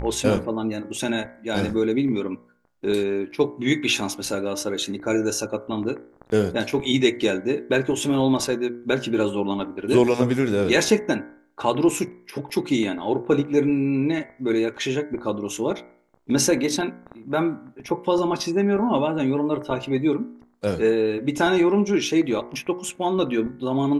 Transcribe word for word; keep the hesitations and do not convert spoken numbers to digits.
Osimhen Evet. falan yani bu sene yani Evet. böyle bilmiyorum. Ee, çok büyük bir şans mesela Galatasaray için. Icardi de sakatlandı. Yani Evet. çok iyi denk geldi. Belki Osimhen olmasaydı belki biraz zorlanabilirdi. Zorlanabilirdi, evet. Gerçekten kadrosu çok çok iyi yani. Avrupa liglerine böyle yakışacak bir kadrosu var. Mesela geçen ben çok fazla maç izlemiyorum ama bazen yorumları takip ediyorum. Evet. Ee, bir tane yorumcu şey diyor altmış dokuz puanla diyor zamanında